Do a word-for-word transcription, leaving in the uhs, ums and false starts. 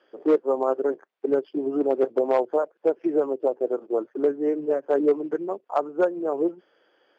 ሴት በማድረግ ስለሱ ብዙ ነገር በማውሳት ሰፊ ዘመቻ ተደርጓል። ስለዚህ የሚያሳየው ምንድነው አብዛኛው ህዝብ